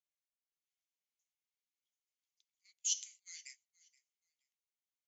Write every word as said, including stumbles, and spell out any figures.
Бабушка Валя.